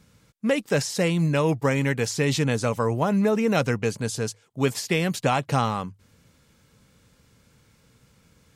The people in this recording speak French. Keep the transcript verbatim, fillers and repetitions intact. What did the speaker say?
Make the same no-brainer decision as over one million other businesses with Stamps dot com.